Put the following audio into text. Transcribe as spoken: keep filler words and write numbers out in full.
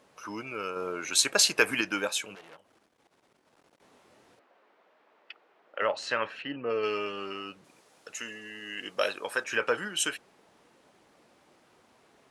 Clown, heu, je sais pas si tu as vu les deux versions d'ailleurs. Alors c'est un film, heu, tu bah, en fait tu l'as pas vu ce film?